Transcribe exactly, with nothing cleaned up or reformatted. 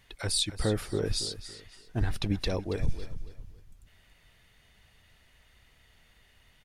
are superfluous and have to be dealt with.